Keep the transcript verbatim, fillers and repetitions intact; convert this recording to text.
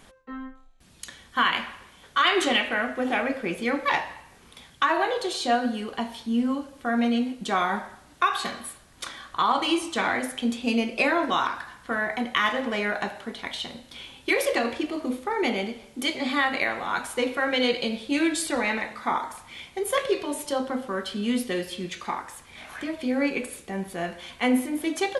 Hi, I'm Jennifer with Are We Crazy or What? I wanted to show you a few fermenting jar options. All these jars contain an airlock for an added layer of protection. Years ago, people who fermented didn't have airlocks. They fermented in huge ceramic crocks, and some people still prefer to use those huge crocks. They're very expensive, and since they typically